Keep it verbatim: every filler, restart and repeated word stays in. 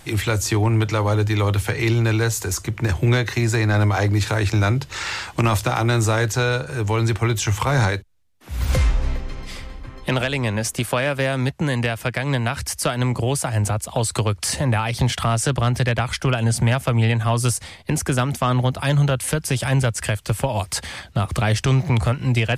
Inflation mittlerweile die Leute verelenden lässt. Es gibt eine Hungerkrise in einem eigentlich reichen Land. Und auf der anderen Seite wollen sie politische Freiheit. In Rellingen ist die Feuerwehr mitten in der vergangenen Nacht zu einem Großeinsatz ausgerückt. In der Eichenstraße brannte der Dachstuhl eines Mehrfamilienhauses. Insgesamt waren rund hundertvierzig Einsatzkräfte vor Ort. Nach drei Stunden konnten die Rettungsdienste